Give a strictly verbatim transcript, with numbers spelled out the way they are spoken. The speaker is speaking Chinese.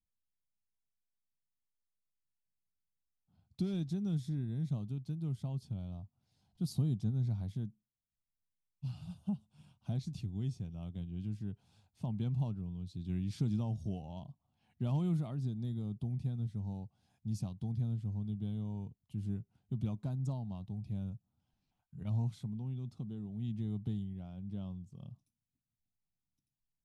对，真的是人少就真就烧起来了，这所以真的是还是还是挺危险的啊，感觉就是放鞭炮这种东西，就是一涉及到火，然后又是而且那个冬天的时候，你想冬天的时候那边又就是又比较干燥嘛，冬天，然后什么东西都特别容易这个被引燃这样子。